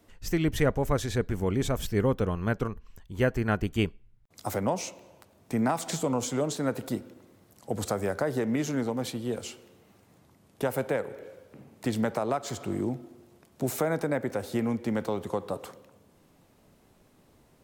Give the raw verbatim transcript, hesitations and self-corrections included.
στη λήψη απόφασης επιβολής αυστηρότερων μέτρων για την Αττική. Αφενός, την αύξηση των νοσηλειών στην Αττική, όπου σταδιακά γεμίζουν οι δομές υγείας. Και αφετέρου, τις μεταλλάξεις του ιού, που φαίνεται να επιταχύνουν τη μεταδοτικότητά του.